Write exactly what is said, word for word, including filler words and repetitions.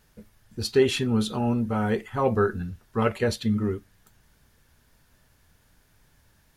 The station was owned by Halliburton Broadcasting Group.